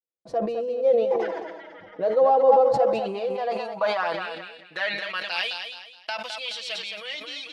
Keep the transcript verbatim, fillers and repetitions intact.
Sabihin yan eh. Nagawa mo bang sabihin na naging bayani dahil namatay? Tapos ngayon sasabihin mo, eh di,